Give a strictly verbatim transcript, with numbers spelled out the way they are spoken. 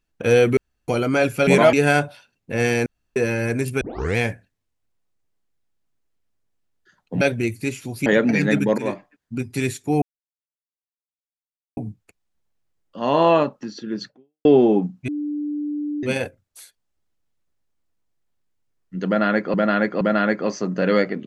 آه، ب- علماء الفلك فيها آه، آه، نسبة يعني هناك بيكتشفوا فيها يا ابني الحاجات دي هناك بالتل... بره. بالتلسكوب. اه التلسكوب. انت باين عليك، باين عليك باين عليك اصلا تقريبا كده.